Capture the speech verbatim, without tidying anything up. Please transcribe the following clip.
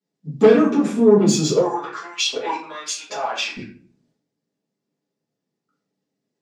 better performances over the course of eight months to Tachi.